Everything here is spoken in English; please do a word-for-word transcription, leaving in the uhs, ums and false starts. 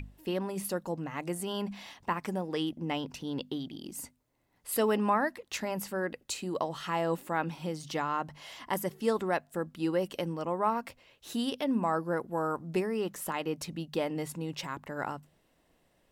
Family Circle magazine back in the late nineteen eighties. So when Mark transferred to Ohio from his job as a field rep for Buick in Little Rock, he and Margaret were very excited to begin this new chapter of